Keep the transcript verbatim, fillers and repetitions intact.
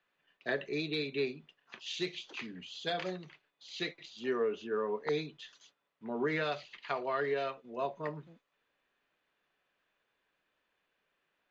at eight eight eight, six two seven, six zero zero eight. Maria, how are you? Welcome.